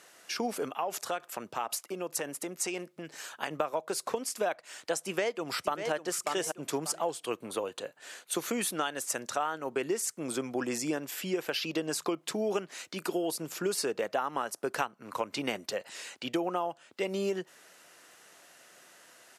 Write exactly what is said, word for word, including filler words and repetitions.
schuf im Auftrag von Papst Innozenz der Zehnte. ein barockes Kunstwerk, das die Weltumspanntheit des Christentums ausdrücken sollte. Zu Füßen eines zentralen Obelisken symbolisieren vier verschiedene Skulpturen die großen Flüsse der damals bekannten Kontinente: die Donau, der Nil,